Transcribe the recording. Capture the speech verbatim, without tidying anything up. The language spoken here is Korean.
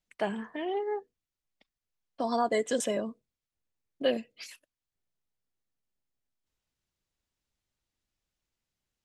딸, 또 하나 내주세요. 네.